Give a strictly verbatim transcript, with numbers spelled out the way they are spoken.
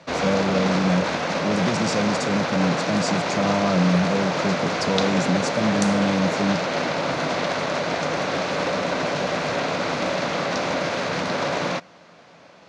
So uh, you know, all the business owners turn up in an expensive car and they have all corporate toys and they're spending money on things.